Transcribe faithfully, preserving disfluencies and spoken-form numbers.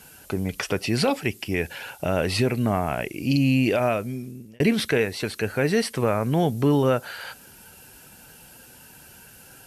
кстати, из Африки, зерна. И а римское сельское хозяйство, оно было